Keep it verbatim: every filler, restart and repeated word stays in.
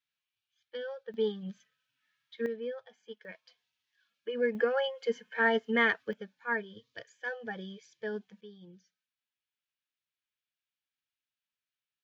Spill the beans. To reveal a secret. We were going to surprise Matt with a party, but somebody spilled the beans.